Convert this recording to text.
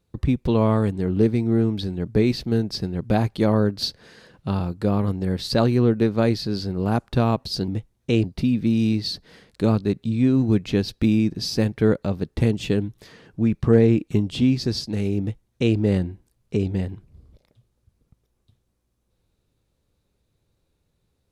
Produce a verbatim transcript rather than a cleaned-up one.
people are in their living rooms, in their basements, in their backyards, uh, God, on their cellular devices and laptops and T Vs. God, that you would just be the center of attention. We pray in Jesus' name, amen. Amen.